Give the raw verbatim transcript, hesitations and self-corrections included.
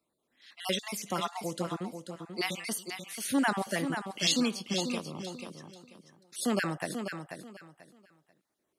La jeunesse est un rapport autonome. La jeunesse est fondamentalement, génétiquement au cœur de l'enfant. Fondamental.